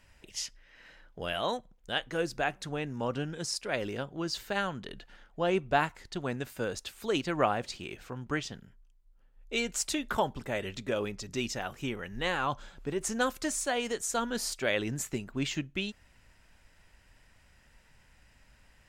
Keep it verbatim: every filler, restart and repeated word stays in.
Well, that goes back to when modern Australia was founded, way back to when the first fleet arrived here from Britain. It's too complicated to go into detail here and now, but it's enough to say that some Australians think we should be